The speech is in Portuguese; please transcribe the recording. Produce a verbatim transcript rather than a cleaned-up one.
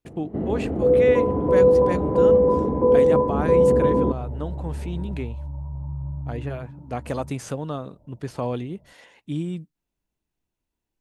Tipo, oxe, por quê? Tipo, se perguntando. Aí ele apaga e escreve lá, não confie em ninguém. Aí já dá aquela atenção na, no pessoal ali. E